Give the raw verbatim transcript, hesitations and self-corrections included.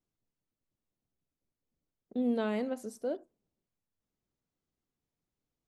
Nein, was ist das?